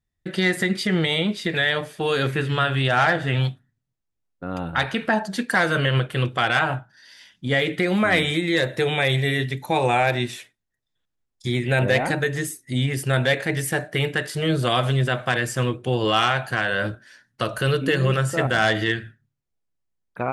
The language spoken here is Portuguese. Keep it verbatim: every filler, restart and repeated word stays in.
Que recentemente, né, eu fui, eu fiz uma viagem Ah, aqui perto de casa mesmo, aqui no Pará. E aí tem uma hum. ilha, tem uma ilha de Colares, que na É? década de, isso, na década de setenta tinha uns OVNIs aparecendo por lá, cara, tocando Que terror na isso, cara? cidade.